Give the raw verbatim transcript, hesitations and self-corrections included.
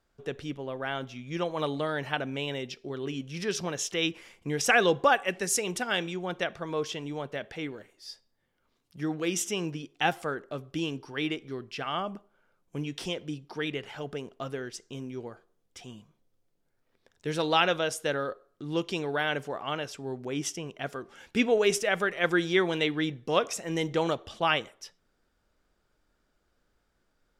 the people around you. You don't want to learn how to manage or lead. You just want to stay in your silo. But at the same time, you want that promotion. You want that pay raise. You're wasting the effort of being great at your job when you can't be great at helping others in your team. There's a lot of us that are looking around, if we're honest, we're wasting effort. People waste effort every year when they read books and then don't apply it.